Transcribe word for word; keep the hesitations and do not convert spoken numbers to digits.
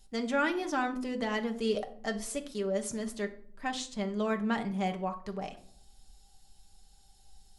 Then drawing his arm through that of the obsequious Mister Crushton, Lord Muttonhead walked away.